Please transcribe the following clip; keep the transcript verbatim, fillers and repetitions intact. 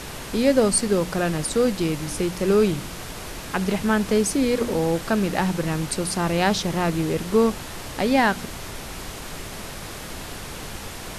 iyadoo sidoo kalena soo jeedisay talooyin. Cabdiraxmaan Taysiir oo ka mid ah barnaamij soo saarayaasha Radio Ergo ayaa